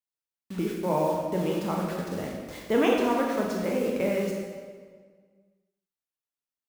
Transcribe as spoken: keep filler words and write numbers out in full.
before the main topic for today. The main topic for today is